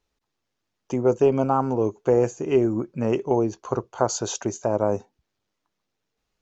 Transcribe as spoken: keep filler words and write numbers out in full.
Dyw e ddim yn amlwg beth yw neu oedd pwrpas y strwythurau.